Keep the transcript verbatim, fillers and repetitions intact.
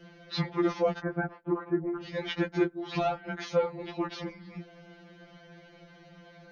So wurde fortgesetzt durch die Medienstädte Uslar, Höxter und Holzminden.